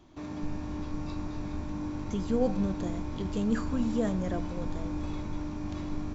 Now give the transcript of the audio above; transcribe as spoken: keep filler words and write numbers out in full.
ты ебнутая и у тебя нихуя не работает